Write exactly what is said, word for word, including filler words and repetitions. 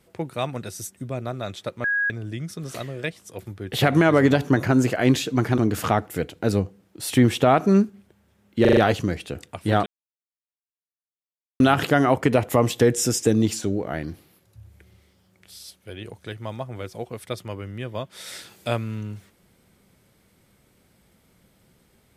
Programm und es ist übereinander, anstatt man eine links und das andere rechts auf dem Bildschirm. Ich habe mir aber gedacht, man kann sich einstellen, man kann dann gefragt wird. Also Stream starten, ja, ja, ich möchte. Ach, ja. Im Nachgang auch gedacht, warum stellst du es denn nicht so ein? Das werde ich auch gleich mal machen, weil es auch öfters mal bei mir war. Ähm